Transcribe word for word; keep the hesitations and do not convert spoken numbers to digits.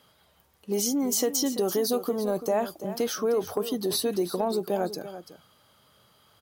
Les initiatives de réseaux communautaires ont échoué au profit de ceux des grands opérateurs.